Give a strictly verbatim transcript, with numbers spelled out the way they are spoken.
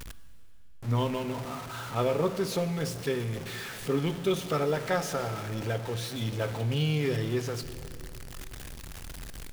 No, no, no. Abarrotes son este productos para la casa y la, co- y la comida y esas